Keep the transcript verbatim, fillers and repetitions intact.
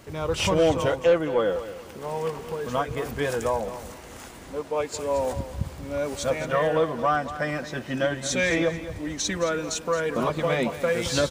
Now, swarms are everywhere. They're all over the place. We're not right getting bit at all. No bites at all. You know, we'll stand Nothing, they're all over Brian's pants, if you know, you can see, see them. Well, you can see right in the spray. Look at me.